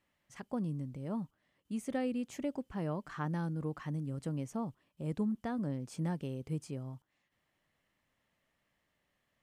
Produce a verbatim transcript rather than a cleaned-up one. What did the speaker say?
사건이 있는데요. 이스라엘이 출애굽하여 가나안으로 가는 여정에서 에돔 땅을 지나게 되지요.